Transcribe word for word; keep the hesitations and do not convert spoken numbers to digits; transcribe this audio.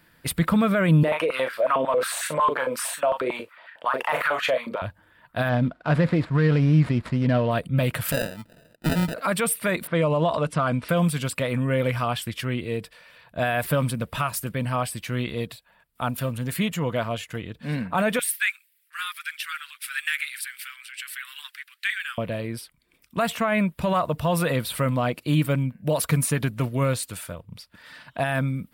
it's become a very negative and almost smug and snobby, like, echo chamber, um, as if it's really easy to, you know, like, make a film. And I just feel a lot of the time films are just getting really harshly treated. Uh, films in the past have been harshly treated, and films in the future will get harshly treated. Mm. And I just think, rather than trying to look for the negatives in films, which I feel a lot of people do nowadays, let's try and pull out the positives from, like, even what's considered the worst of films. Um,